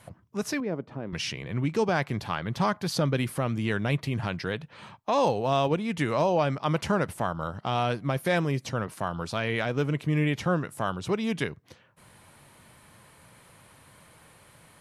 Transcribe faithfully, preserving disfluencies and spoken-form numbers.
let's say we have a time machine and we go back in time and talk to somebody from the year nineteen hundred. Oh, uh, what do you do? Oh, I'm I'm a turnip farmer. Uh, my family is turnip farmers. I, I live in a community of turnip farmers. What do you do?